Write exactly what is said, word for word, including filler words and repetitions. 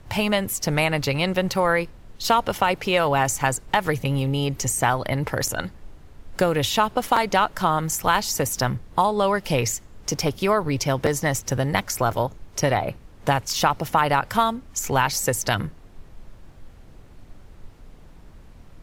payments to managing inventory, Shopify P O S has everything you need to sell in person. Go to shopify.com slash system, all lowercase, to take your retail business to the next level today. That's shopify.com slash system.